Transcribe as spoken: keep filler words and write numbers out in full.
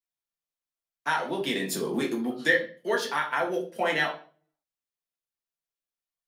I we'll get into it. We there. Portia, I, I will point out